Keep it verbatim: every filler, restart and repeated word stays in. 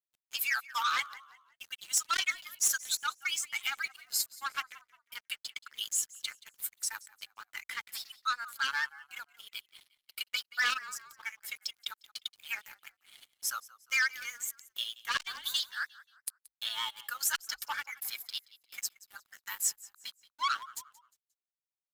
If you're a god, you would use a lighter fuse, so there's no reason to ever use four hundred fifty degrees. For example, they want that kind of heat on a flat iron, you don't need it. You could make brownies at four hundred fifty, you don't need to hair that way. So there is a diode heater, and it goes up to four hundred fifty because we know that that's what we want.